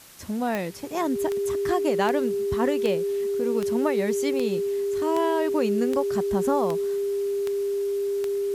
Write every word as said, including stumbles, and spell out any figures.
정말 최대한 차, 착하게 나름 바르게 그리고 정말 열심히 살고 있는 것 같아서